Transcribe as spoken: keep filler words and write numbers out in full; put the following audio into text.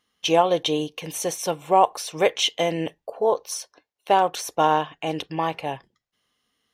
Geology consists of rocks rich in quartz, feldspar and mica.